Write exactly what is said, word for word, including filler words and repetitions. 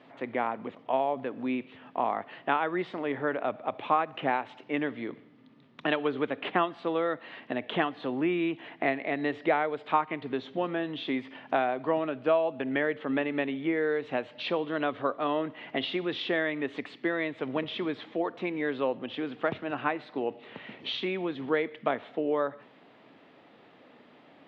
to God with all that we are. Now, I recently heard a, a podcast interview, and it was with a counselor and a counselee, and, and this guy was talking to this woman. She's a grown adult, been married for many, many years, has children of her own, and she was sharing this experience of when she was fourteen years old, when she was a freshman in high school, she was raped by four